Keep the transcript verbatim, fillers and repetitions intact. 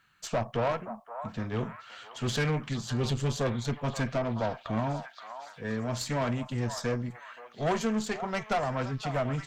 satisfatório, entendeu? Se você não se você for sozinho, você pode sentar no balcão. É uma senhorinha que recebe. Hoje eu não sei como é que tá lá, mas antigamente